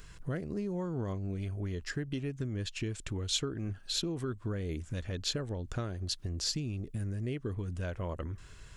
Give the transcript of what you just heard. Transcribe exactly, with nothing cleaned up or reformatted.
Rightly or wrongly, we attributed the mischief to a certain silver gray that had several times been seen in the neighborhood that autumn.